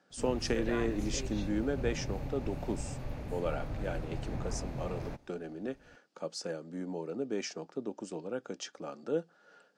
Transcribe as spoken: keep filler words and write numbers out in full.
Son çeyreğe ilişkin büyüme beş nokta dokuz olarak, yani Ekim, Kasım, Aralık dönemini kapsayan büyüme oranı beş nokta dokuz olarak açıklandı.